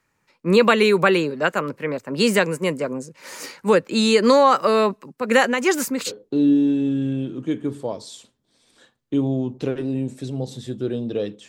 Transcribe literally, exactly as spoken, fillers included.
Не болею, болею, да, там, например, там есть диагноз, нет диагноза. Вот, и, но э, когда надежда смягчается... O que é que eu faço? Eu treino, fiz uma licenciatura em Direito